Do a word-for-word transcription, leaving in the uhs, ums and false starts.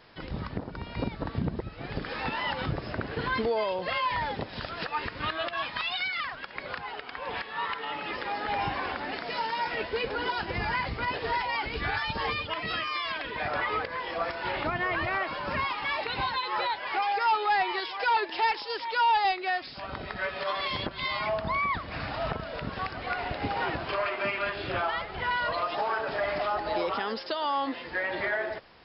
Whoa. Catch this guy, Angus! Here comes Tom.